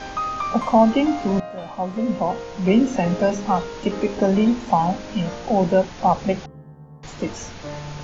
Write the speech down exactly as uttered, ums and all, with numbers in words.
According to the Housing Board, brain centers are typically found in older public estates.